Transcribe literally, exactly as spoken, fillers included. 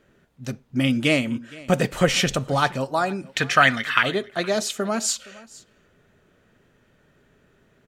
the main game, but they push just a black outline to try and like hide it, I guess, from us.